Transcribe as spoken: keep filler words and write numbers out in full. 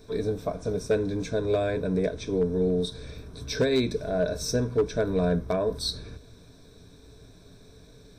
is in fact an ascending trend line, and the actual rules to trade uh, a simple trend line bounce